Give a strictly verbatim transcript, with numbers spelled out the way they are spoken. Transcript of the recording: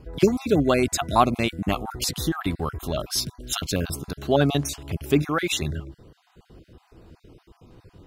You'll need a way to automate network security workflows, such as the deployment, configuration,